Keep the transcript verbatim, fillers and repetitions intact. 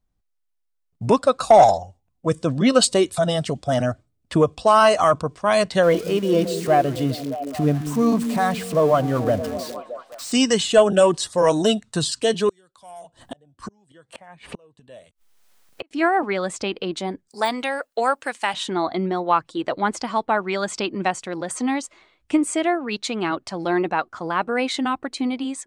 Book a call with the Real Estate Financial Planner to apply our proprietary eighty-eight strategies to improve cash flow on your rentals. See the show notes for a link to schedule your call and improve your cash flow today. If you're a real estate agent, lender, or professional in Milwaukee that wants to help our real estate investor listeners, consider reaching out to learn about collaboration opportunities,